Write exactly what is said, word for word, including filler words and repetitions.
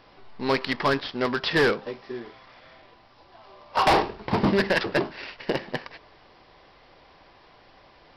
Monkey punch number two. Take two.